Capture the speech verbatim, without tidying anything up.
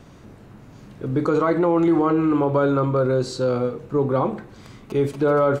because right now only one mobile number is uh, programmed. If there are